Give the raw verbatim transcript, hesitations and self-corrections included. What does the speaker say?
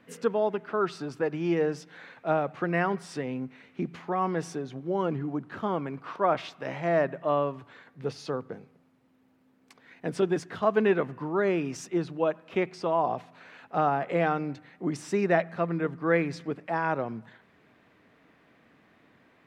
midst of all the curses that he is uh, pronouncing, he promises one who would come and crush the head of the serpent. And so this covenant of grace is what kicks off. Uh, and we see that covenant of grace with Adam.